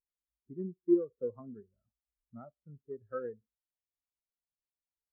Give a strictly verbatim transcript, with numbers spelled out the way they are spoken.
He didn't feel so hungry, though, not since he had heard